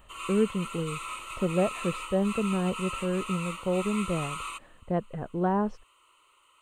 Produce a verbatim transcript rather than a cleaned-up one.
urgently to let her spend the night with her in the golden bed that at last